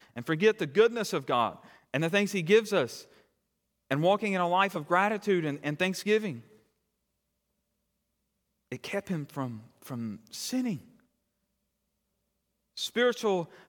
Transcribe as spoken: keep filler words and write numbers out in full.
and forget the goodness of God and the things He gives us, and walking in a life of gratitude and, and thanksgiving. It kept him from, from sinning. Spiritual